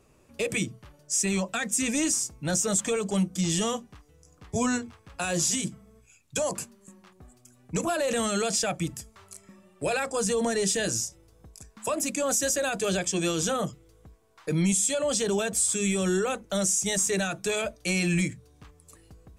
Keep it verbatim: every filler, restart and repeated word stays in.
Et puis, c'est un activiste dans le sens que le compte qui Jean pour agir. Donc, nous allons aller dans l'autre chapitre. Voilà cause au moins des chaises. Faut dire que ancien sénateur Jacques Chauvet-Jean, monsieur Longe doit être sur l'autre ancien sénateur élu.